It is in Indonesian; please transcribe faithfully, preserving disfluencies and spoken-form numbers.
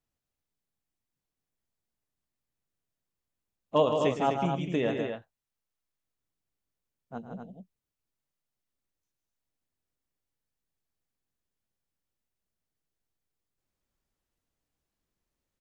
Oh, si sapi gitu ya. Heeh.